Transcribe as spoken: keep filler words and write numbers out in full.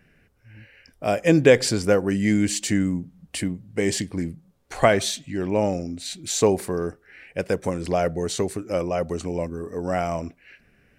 uh, indexes that were used to to basically price your loans. SOFR at that point is LIBOR. SOFR, uh, LIBOR is no longer around.